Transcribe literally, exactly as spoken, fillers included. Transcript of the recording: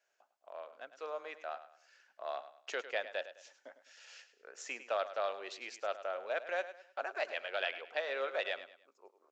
a nem tudom mit, a, a csökkentett színtartalmú és íztartalmú lepret, hanem vegyem meg a legjobb helyről, vegyem